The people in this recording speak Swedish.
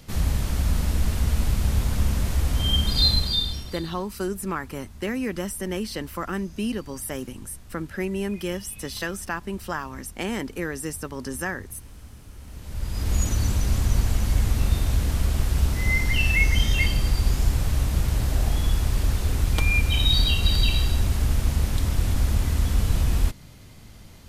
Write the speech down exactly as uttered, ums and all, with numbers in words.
Then Whole Foods Market. They're your destination for unbeatable savings. From premium gifts to show-stopping flowers and irresistible desserts.